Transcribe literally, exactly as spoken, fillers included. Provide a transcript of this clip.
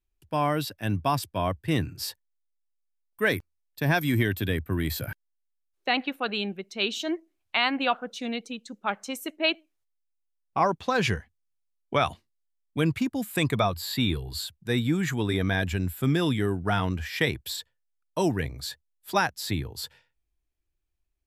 bars and bus bar pins. Great to have you here today, Parisa. Thank you for the invitation and the opportunity to participate. Our pleasure. Well, when people think about seals, they usually imagine familiar round shapes, O-rings, flat seals.